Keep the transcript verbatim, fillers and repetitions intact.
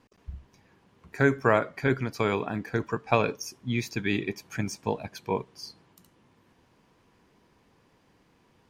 Copra, coconut oil and copra pellets used to be its principal exports.